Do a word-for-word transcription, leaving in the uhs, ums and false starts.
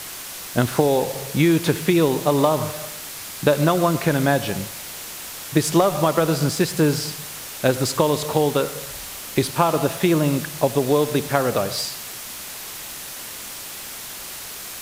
and for you to feel a love that no one can imagine. This love, my brothers and sisters, as the scholars called it, is part of the feeling of the worldly paradise.